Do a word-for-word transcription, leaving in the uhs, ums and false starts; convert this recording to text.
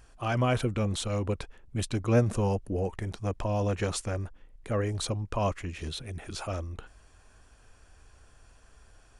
I might have done so, but Mister Glenthorpe walked into the parlour just then, carrying some partridges in his hand.